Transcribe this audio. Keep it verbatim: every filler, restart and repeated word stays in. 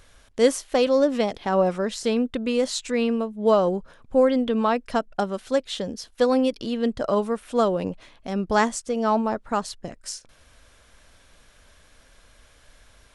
This fatal event, however, seemed to be a stream of woe poured into my cup of afflictions, filling it even to overflowing, and blasting all my prospects.